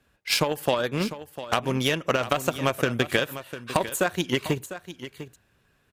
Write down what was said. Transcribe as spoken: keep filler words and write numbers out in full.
Show folgen, abonnieren oder was auch immer für ein Begriff. Hauptsache, ihr kriegt